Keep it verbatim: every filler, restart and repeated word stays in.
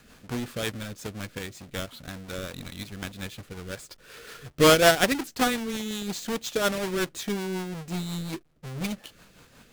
brief five minutes of my face you got, and uh, you know, use your imagination for the rest. But uh, I think it's time we switched on over to the week